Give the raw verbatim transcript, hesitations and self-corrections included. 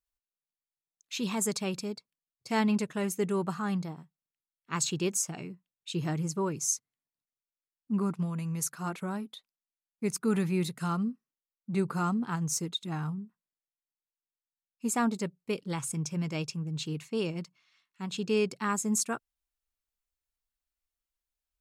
She hesitated, turning to close the door behind her. As she did so, she heard his voice. "Good morning, Miss Cartwright. It's good of you to come. Do come and sit down." He sounded a bit less intimidating than she had feared, and she did as instructed.